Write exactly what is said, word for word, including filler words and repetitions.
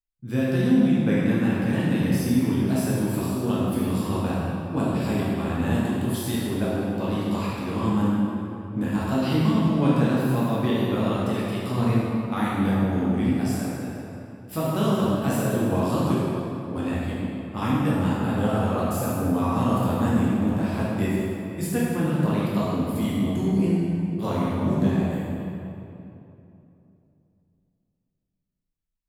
ذات يوم بينما كان يسير الأسد فخورا في الغابة والحيوانات تفسح له الطريق احتراما، نهق الحمار وتلفظ بعبارة احتقار عند مرور الأسد، فاغتاظ الأسد وغضب، ولكن عندما أدار رأسه وعرف من المتحدث استكمل طريقه في هدوء غير مبالٍ.